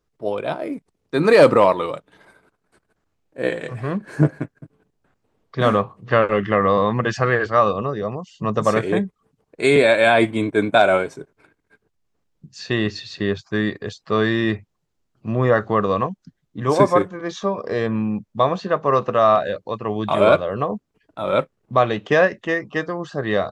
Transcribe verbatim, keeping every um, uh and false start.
Por ahí. Tendría que probarlo igual. Eh, Ujú. Claro, claro, claro. Hombre, es arriesgado, ¿no? Digamos, ¿no te sí. parece? Y eh, hay que intentar a veces. Sí, sí, sí, estoy, estoy muy de acuerdo, ¿no? Y luego, Sí, sí. aparte de eso, em, vamos a ir a por otra, eh, otro Would A You ver, Rather, ¿no? a ver. Vale, ¿qué, qué, qué te gustaría?